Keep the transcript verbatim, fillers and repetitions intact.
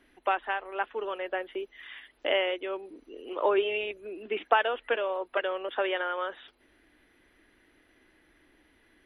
pasar la furgoneta en sí. Eh, yo oí disparos, pero pero no sabía nada más.